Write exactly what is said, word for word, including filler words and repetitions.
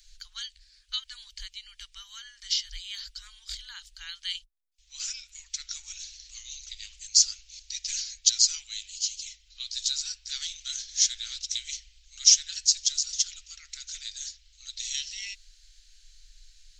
کول او د معتادینو ډبول د شرعي احکامو خلاف کار دی. وهل او ټکول په ممکن یو انسان دې ته جزا ویلی کېږي او د جزا تعیین به شریعت کوي. نو شریعت چې جزا چا لپاره ټاکلې ده نو د هغې